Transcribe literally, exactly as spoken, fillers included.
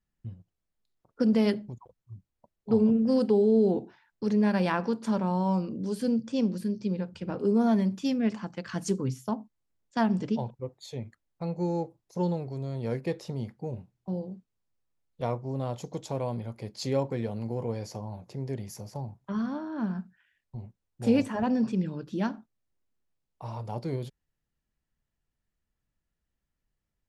음. 근데 어, 농구도 우리나라 야구처럼 무슨 팀, 무슨 팀 이렇게 막 응원하는 팀을 다들 가지고 있어? 사람들이? 어, 그렇지. 한국 프로농구는 열 개 팀이 있고, 어. 야구나 축구처럼 이렇게 지역을 연고로 해서 팀들이 있어서, 아, 어, 제일 뭐, 잘하는 팀이 어디야? 아, 나도 요즘